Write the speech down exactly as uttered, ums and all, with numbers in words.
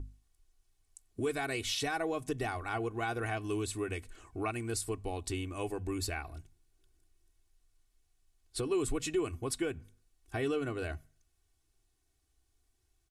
Without a shadow of the doubt, I would rather have Louis Riddick running this football team over Bruce Allen. So, Louis, what you doing? What's good? How you living over there?